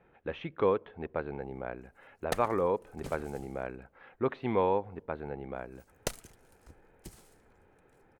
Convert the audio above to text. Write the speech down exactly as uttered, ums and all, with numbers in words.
La chicotte n'est pas un animal. La varlope n'est pas un animal. L'oxymore n'est pas un animal.